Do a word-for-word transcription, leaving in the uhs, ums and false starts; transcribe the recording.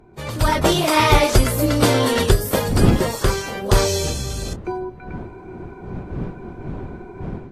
وبها جسمي يصبح أقوى.